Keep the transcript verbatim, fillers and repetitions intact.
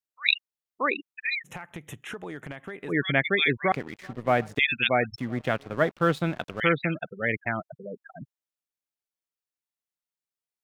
Free. Free. Today's tactic to triple your connect rate is your connect rate is Rocket Reach, who provides data that provides you reach out to the right person at the right person at the right account at the right time.